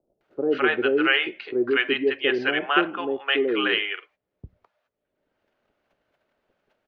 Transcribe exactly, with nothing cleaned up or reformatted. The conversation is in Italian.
Fred Drake credette di essere Marco McClare.